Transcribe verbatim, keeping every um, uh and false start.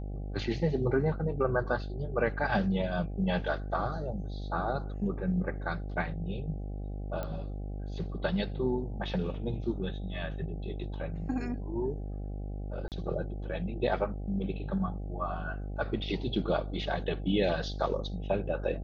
Basisnya sebenarnya kan implementasinya mereka hanya punya data yang besar, kemudian mereka training, uh, sebutannya tuh machine learning tuh biasanya. Jadi dia di training mm-hmm. dulu, uh, setelah di training dia akan memiliki kemampuan. Tapi di situ juga bisa ada bias kalau misalnya data yang